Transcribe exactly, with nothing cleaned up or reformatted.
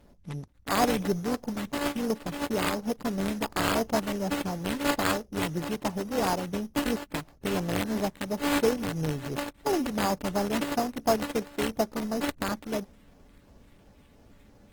Em área de bucomaxilofacial, recomenda a autoavaliação mensal e a visita regular ao dentista, pelo menos a cada seis meses. Além de uma autoavaliação que pode ser feita com uma espátula